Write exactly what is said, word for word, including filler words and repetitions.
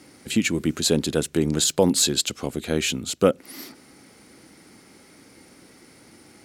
The future would be presented as being responses to provocations. But